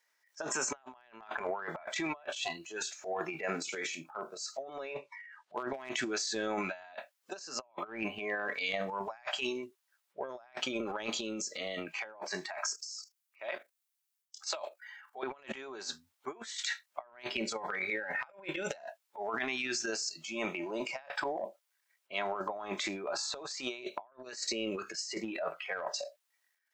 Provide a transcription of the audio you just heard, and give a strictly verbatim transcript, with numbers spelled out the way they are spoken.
Since it's not mine, I'm not going to worry about it too much, and just for the demonstration purpose only, we're going to assume that this is all green here, and we're lacking, we're lacking rankings in Carrollton, Texas. Okay? So, what we want to do is boost our rankings over here, and how do we do that? Well, we're going to use this G M B link hat tool, and we're going to associate our listing with the city of Carrollton.